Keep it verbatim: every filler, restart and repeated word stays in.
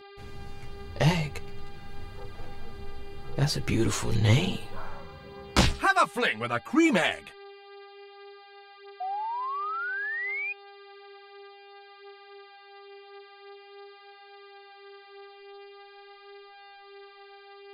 Egg? That's a beautiful name. Have a fling with a cream egg.